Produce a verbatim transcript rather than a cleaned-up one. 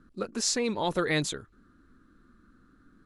Let the same author answer.